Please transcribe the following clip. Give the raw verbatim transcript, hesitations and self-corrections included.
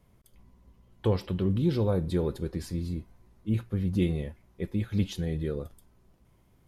То, что другие желают делать в этой связи, — их поведение, это их личное дело.